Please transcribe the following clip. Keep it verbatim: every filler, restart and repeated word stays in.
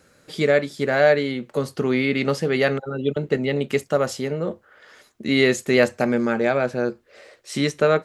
girar y girar y construir y no se veía nada, yo no entendía ni qué estaba haciendo y este, y hasta me mareaba, o sea, sí estaba